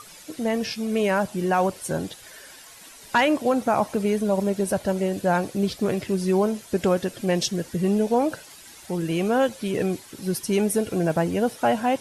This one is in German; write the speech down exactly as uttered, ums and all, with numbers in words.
Menschen mehr, die laut sind. Ein Grund war auch gewesen, warum wir gesagt haben, wir sagen, nicht nur Inklusion bedeutet Menschen mit Behinderung, Probleme, die im System sind und in der Barrierefreiheit.